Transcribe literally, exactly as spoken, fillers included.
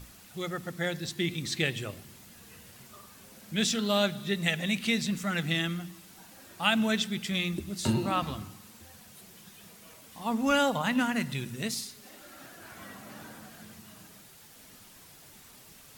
whoever prepared the speaking schedule. Mister Love didn't have any kids in front of him. I'm wedged between, what's the problem? Oh, well, I know how to do this.